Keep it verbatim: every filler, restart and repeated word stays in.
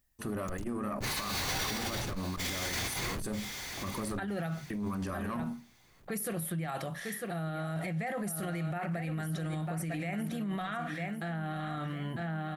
molto grave. Io ora ho fame, come facciamo a mangiare queste cose? Qualcosa allora, dobbiamo mangiare, allora, no? Questo l'ho studiato. Questo uh, è vero che sono dei barbari e mangiano cose viventi, ma uh, uh,